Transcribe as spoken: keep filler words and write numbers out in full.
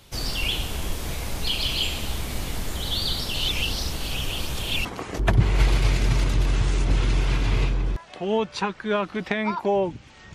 到着悪天候。